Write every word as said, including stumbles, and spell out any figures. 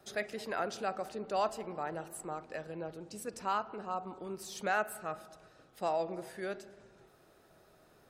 schrecklichen Anschlag auf den dortigen Weihnachtsmarkt erinnert. Und diese Taten haben uns schmerzhaft vor Augen geführt,